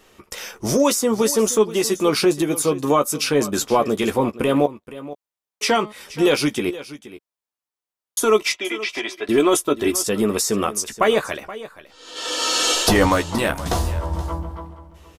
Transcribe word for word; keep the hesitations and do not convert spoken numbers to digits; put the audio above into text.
восемь восемьсот десять ноль шесть девятьсот двадцать шесть, бесплатный телефон прямо для жителей. сорок четыре четыреста девяносто тридцать один восемнадцать. Поехали. Тема дня.